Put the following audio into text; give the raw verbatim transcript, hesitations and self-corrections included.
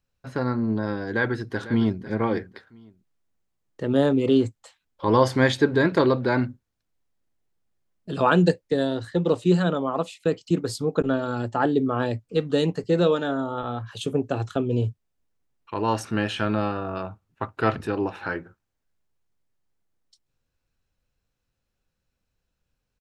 مثلا آه، لعبة التخمين، ايه رأيك؟ تمام، يا ريت. خلاص ماشي، تبدأ انت ولا أبدأ انا؟ لو عندك آه، خبرة فيها، أنا ما أعرفش فيها كتير بس ممكن أتعلم معاك. ابدأ أنت كده وأنا هشوف أنت هتخمن إيه. خلاص ماشي، انا فكرت يلا في حاجة.